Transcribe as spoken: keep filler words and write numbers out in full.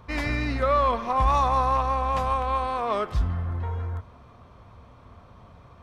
Your heart.